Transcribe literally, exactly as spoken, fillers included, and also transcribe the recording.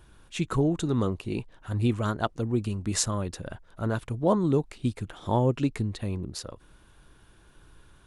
She called to the monkey, and he ran up the rigging beside her, and after one look he could hardly contain himself.